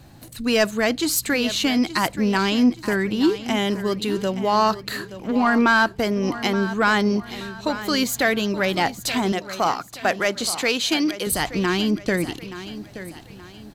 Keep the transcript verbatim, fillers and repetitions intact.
We have registration, we have registration at nine thirty, and we'll do the walk, we'll do the walk warm up, and, warm and run, and hopefully starting right at ten o'clock. But registration is at nine thirty.